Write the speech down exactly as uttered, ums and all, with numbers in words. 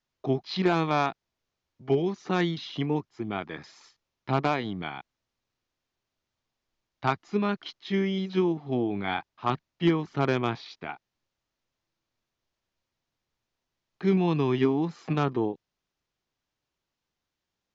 こちらは防災下妻です。ただいま竜巻注意情報が発表されました。雲の様子など